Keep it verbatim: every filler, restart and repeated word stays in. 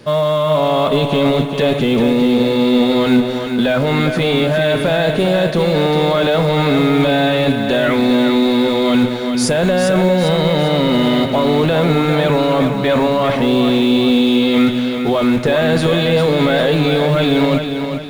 متكئون لهم فيها فاكهة ولهم ما يدعون سلام قولا من رب رحيم وامتازوا اليوم أيها المجرمون